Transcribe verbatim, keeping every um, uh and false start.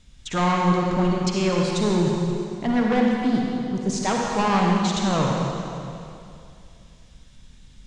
Strong little pointed tails too, and their webbed feet with the stout claw on each toe.